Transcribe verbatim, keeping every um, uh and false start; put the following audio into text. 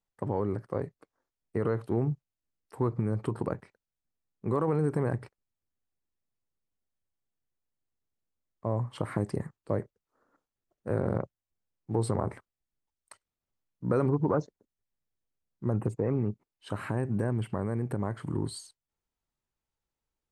طب هقول لك طيب، ايه رايك تقوم فوقك من انك تطلب اكل، جرب ان انت تعمل اكل. اه شحات يعني، طيب. آه بص يا معلم، بدل ما تطلب اكل، ما انت فاهمني، شحات ده مش معناه ان انت معكش فلوس.